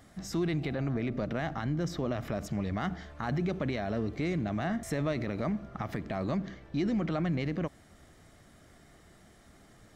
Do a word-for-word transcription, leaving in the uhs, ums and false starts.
சூரியன் கிட்ட வெளிப்படுற அந்த சோலார் ஃப்ளாஷ் மூலமா அதிகப்படியான அளவுக்கு நம்ம செவ்வாய் கிரகம் அஃபெக்ட் ஆகும். இது மட்டும் இல்லாமல் நிறைய பேர்